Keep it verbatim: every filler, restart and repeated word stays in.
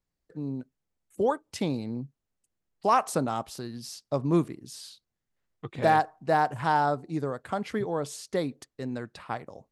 fourteen plot synopses of movies okay. that that have either a country or a state in their title.